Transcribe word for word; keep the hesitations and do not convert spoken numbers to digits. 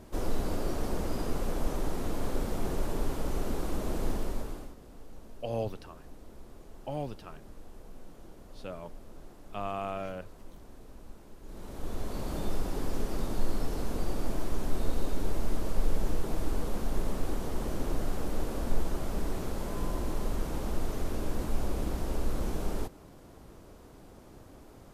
All the time. All the time. So, uh...